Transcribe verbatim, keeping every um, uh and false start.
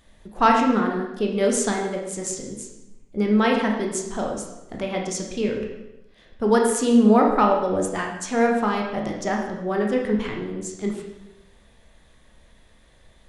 Quadrumana gave no sign of existence, and it might have been supposed that they had disappeared. But what seemed more probable was that, terrified by the death of one of their companions and